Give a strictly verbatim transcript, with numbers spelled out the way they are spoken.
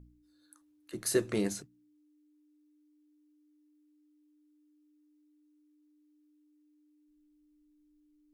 O que que você pensa?